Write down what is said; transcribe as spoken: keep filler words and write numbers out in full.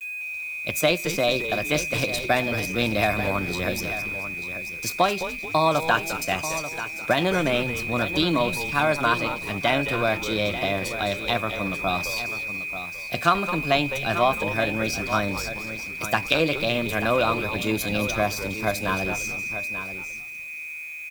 It's safe to say that at this stage Brendan has been there more than deserves it. Despite all of that success, Brendan remains one of the most charismatic and down-to-earth G A players I have ever come across. A common complaint I've often heard in recent times is that Gaelic games are no longer producing interesting personalities.